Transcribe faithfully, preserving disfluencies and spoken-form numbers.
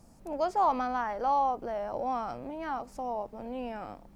หนูก็สอบมาหลายรอบแล้วอ่ะไม่อยากสอบแล้วเนี่ย